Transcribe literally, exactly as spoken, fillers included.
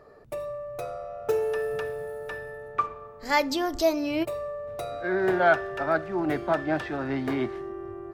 Radio Canu. La radio n'est pas bien surveillée.